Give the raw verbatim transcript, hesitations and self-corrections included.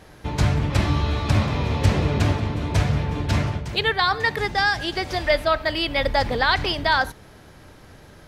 ಇನ್ನು ರಾಮನಗರದ ಈಗಲ್ಟನ್ ರೆಸಾರ್ಟ್ನಲ್ಲಿ ನಡೆದ ಗಲಾಟೆಯಿಂದ